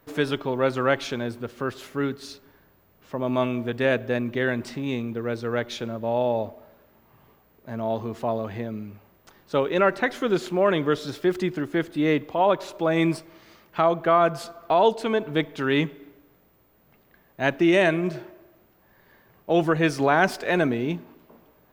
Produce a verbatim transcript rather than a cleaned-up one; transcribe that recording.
physical resurrection as the first fruits from among the dead, then guaranteeing the resurrection of all and all who follow him. So in our text for this morning, verses fifty through fifty-eight, Paul explains how God's ultimate victory at the end over his last enemy